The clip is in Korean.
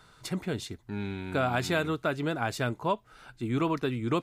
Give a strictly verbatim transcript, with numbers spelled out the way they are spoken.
챔피언십. 음. 그러니까 아시아로 따지면 아시안컵, 이제 유럽을 따지면 유럽